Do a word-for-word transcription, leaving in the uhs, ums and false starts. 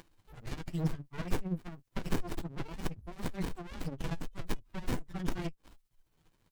Americans embracing from places to where the grocery stores and jobs to the country.